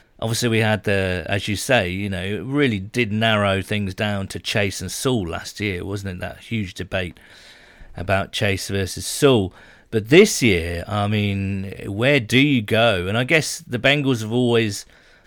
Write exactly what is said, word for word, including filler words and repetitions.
Obviously, we had the, as you say, you know, it really did narrow things down to Chase and Saul last year, wasn't it? That huge debate about Chase versus Saul. But this year, I mean, where do you go? And I guess the Bengals have always